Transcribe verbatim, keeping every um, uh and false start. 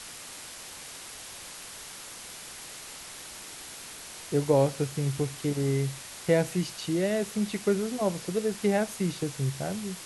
Eu gosto, assim, porque reassistir é sentir coisas novas toda vez que reassiste, assim, sabe?